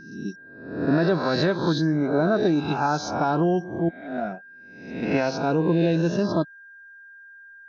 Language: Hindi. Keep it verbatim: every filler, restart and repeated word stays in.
मैं जब वजह खोजने निकला ना तो इतिहासकारों को इतिहासकारों को मिला इन द सेंस